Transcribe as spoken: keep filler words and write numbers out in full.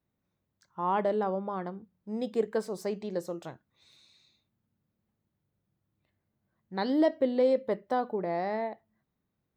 ஆடல் அவமானம் இன்னைக்கு இருக்க சொசைட்டியில் சொல்கிறேன். நல்ல பிள்ளையை பெற்றா கூட